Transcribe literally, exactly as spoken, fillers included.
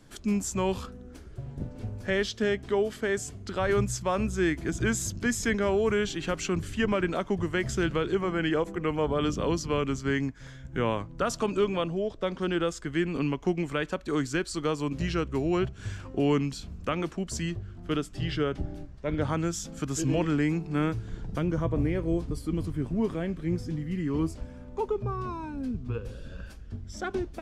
noch Hashtag GoFest dreiundzwanzig. Es ist ein bisschen chaotisch. Ich habe schon viermal den Akku gewechselt, weil immer, wenn ich aufgenommen habe, alles aus war. Deswegen, ja, das kommt irgendwann hoch. Dann könnt ihr das gewinnen und mal gucken. Vielleicht habt ihr euch selbst sogar so ein T-Shirt geholt. Und danke Pupsi für das T-Shirt. Danke Hannes für das Modeling. Ne? Danke Habanero, dass du immer so viel Ruhe reinbringst in die Videos. Gucke mal. Sabbelball.